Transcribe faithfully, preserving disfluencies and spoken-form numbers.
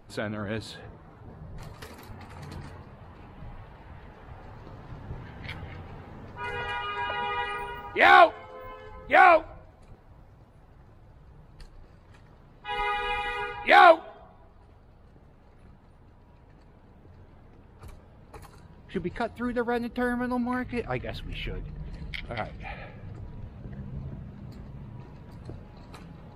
center is. Yo! Yo! Yo! Should we cut through the rented terminal market? I guess we should. Alright.